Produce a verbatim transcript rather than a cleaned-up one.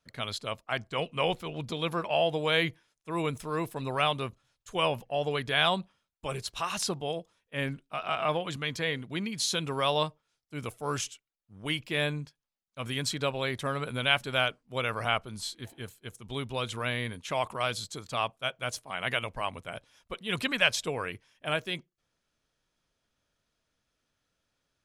that kind of stuff. I don't know if it will deliver it all the way through and through from the round of twelve all the way down, but it's possible. And I, I've always maintained we need Cinderella through the first weekend of the N C double A tournament, and then after that, whatever happens, if if if the Blue Bloods reign and chalk rises to the top, that that's fine. I got no problem with that. But, you know, give me that story. And I think